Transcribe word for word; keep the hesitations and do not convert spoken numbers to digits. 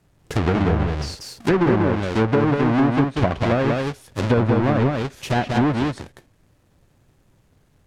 to Radio Mix. Radio Mix, where those in music talk life, and those in life chat music.